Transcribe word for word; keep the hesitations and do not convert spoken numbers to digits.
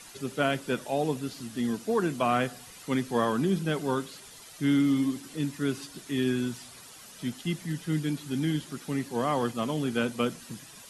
the fact that all of this is being reported by twenty-four hour news networks whose interest is to keep you tuned into the news for twenty-four hours. Not only that, but